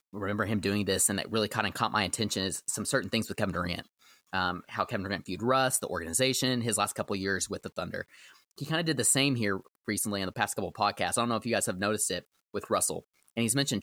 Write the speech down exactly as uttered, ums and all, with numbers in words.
remember him doing this, and it really kind of caught my attention, is some certain things with Kevin Durant. Um, how Kevin Durant viewed Russ, the organization, his last couple of years with the Thunder. He kind of did the same here recently in the past couple of podcasts. I don't know if you guys have noticed it with Russell. And he's mentioned